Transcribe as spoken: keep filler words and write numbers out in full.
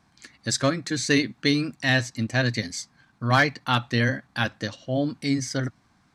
It's going to say Bing Ads Intelligence right up there at the home insert.